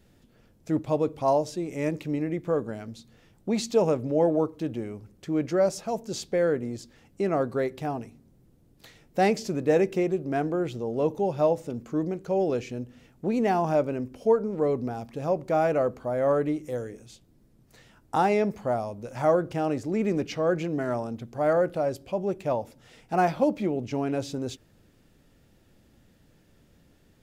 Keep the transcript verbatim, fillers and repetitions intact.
Through public policy and community programs, we still have more work to do to address health disparities in our great county. Thanks to the dedicated members of the Local Health Improvement Coalition, we now have an important roadmap to help guide our priority areas. I am proud that Howard County is leading the charge in Maryland to prioritize public health, and I hope you will join us in this